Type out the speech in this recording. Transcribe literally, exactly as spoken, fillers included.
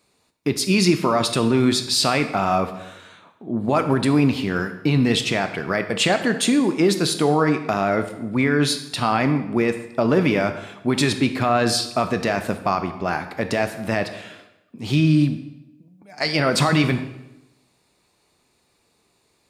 It's easy for us to lose sight of what we're doing here in this chapter, right? But chapter two is the story of Weir's time with Olivia, which is because of the death of Bobby Black, a death that he, you know, it's hard to even